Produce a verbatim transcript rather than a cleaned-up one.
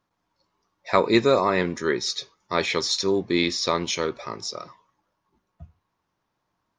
However I am dressed, I shall still be Sancho Panza.